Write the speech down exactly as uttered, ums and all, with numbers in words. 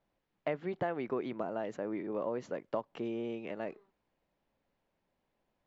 every time we go eat mala is like we were always like talking and like